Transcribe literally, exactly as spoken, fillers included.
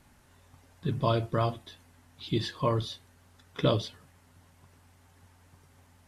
The boy brought his horse closer.